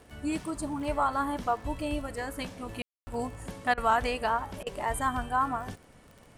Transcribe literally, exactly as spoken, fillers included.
ये कुछ होने वाला है बब्बू के ही वजह से, क्योंकि वो करवा देगा एक ऐसा हंगामा